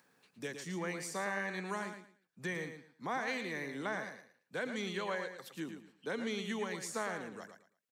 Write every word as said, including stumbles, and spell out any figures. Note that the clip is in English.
that you ain't signing right, then my auntie ain't lying. That mean your ass, excuse me, that mean you ain't signing right.